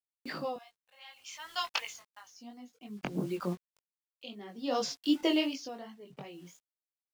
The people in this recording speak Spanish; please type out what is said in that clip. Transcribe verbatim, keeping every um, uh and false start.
joven realizando presentaciones en público, en adios y televisoras del país.